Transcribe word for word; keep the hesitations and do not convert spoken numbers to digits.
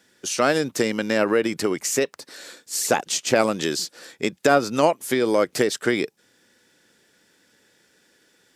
Australian team are now ready to accept such challenges. It does not feel like Test cricket.